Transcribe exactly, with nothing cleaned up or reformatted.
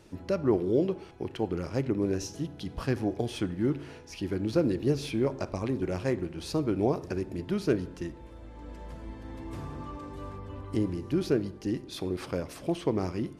Une table ronde autour de la règle monastique qui prévaut en ce lieu, ce qui va nous amener bien sûr à parler de la règle de Saint Benoît avec mes deux invités. Et mes deux invités sont le frère François-Marie